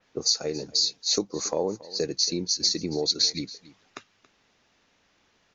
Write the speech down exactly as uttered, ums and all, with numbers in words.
of silence, so profound that it seems the city was asleep.